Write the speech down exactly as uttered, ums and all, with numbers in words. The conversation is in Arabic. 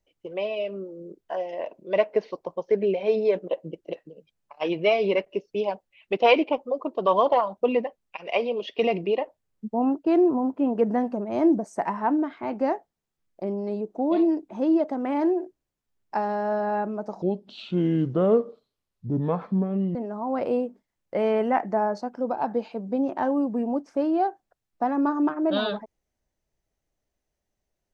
اهتمام، آه، مركز في التفاصيل اللي هي مر- بت- عايزاه يركز فيها. متهيألي كانت ممكن تتغاضى عن كل ده، عن أي مشكلة كبيرة. ممكن ممكن جدا كمان، بس اهم حاجة ان مم. يكون هي كمان آه ما تاخدش ده بمحمل ان هو ايه، آه لا ده شكله بقى بيحبني قوي وبيموت فيا، فانا مهما اعمل هو مم.